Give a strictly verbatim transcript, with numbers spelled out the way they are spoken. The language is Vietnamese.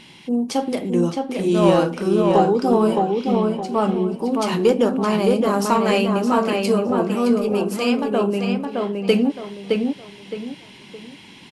Ừ, chấp nhận được chấp nhận thì rồi ờ, thì cứ ờ, cố cứ thôi. cố Ừ, thôi. Chứ cố còn thôi. Chứ cũng chả biết còn được cũng mai chả này biết thế được nào, mai sau này thế này nào, nếu mà sau thị này nếu trường mà ổn thị hơn thì trường mình ổn sẽ hơn thì bắt đầu mình sẽ mình bắt đầu mình tính. tính tính tính